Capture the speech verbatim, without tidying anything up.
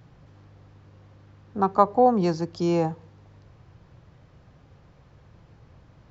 на каком языке